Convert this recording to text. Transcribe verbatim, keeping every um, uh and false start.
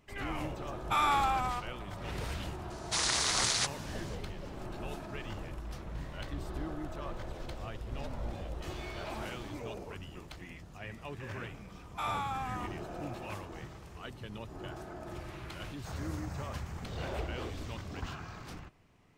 Ah! Not ready yet. That is still retarded. I cannot do that yet. That spell is not ready yet. I am out of range. Ah! It is too far away. I cannot cast it. That is still retarded. That spell is not ready yet.